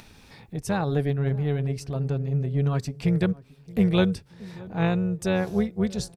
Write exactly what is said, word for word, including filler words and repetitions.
It's our living room here in East London in the United Kingdom, England, and uh, we, we just